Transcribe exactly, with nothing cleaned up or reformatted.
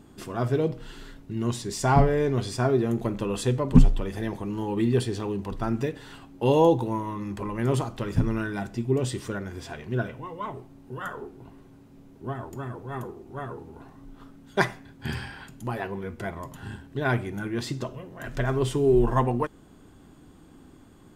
For Azeroth. No se sabe, no se sabe. Yo en cuanto lo sepa, pues actualizaríamos con un nuevo vídeo si es algo importante, o con, por lo menos, actualizándonos en el artículo si fuera necesario. Mírale, wow, wow, wow, wow, wow, wow, wow. Vaya con el perro. Mira aquí, nerviosito, esperando su robo.